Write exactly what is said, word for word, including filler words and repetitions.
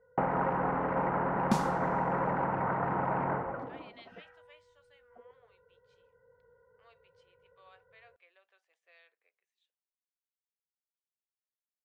Ay, en el face to face yo soy muy pichi. Muy pichi. Tipo, espero que el otro se acerque, qué sé yo.